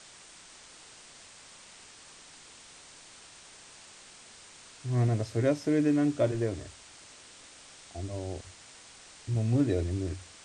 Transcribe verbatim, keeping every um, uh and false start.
まあなんかそれはそれでなんかあれだよね。あの、もう無だよね、無。